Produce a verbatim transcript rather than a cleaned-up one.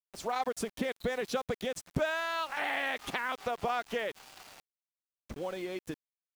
Robertson can't finish up against Bell and count the bucket. twenty-eight to